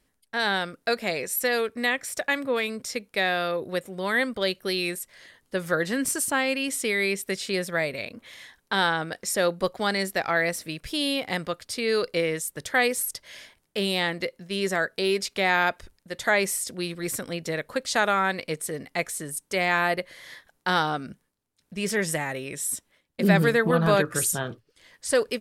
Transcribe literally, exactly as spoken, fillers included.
Um, okay, so next I'm going to go with Lauren Blakely's The Virgin Society series that she is writing. Um, so book one is the R S V P and book two is the Tryst. And these are age gap. The Tryst we recently did a quick shot on. It's an ex's dad. Um, these are zaddies. If mm-hmm, ever there were one hundred percent books. So if